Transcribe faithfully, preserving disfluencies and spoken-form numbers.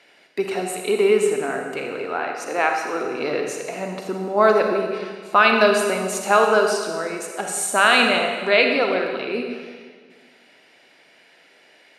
because it is in our daily lives. It absolutely is. And the more that we find those things, tell those stories, assign it regularly,